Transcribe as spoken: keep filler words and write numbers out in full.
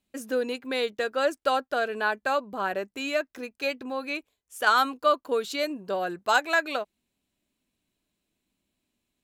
M S धोनीक मेळटकच तो तरणाटो भारतीय क्रिकेट मोगी सामको खोशयेन धोलपाक लागलो.